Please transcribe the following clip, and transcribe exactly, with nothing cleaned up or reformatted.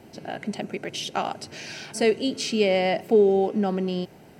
uh, contemporary British art. So each year, four nominees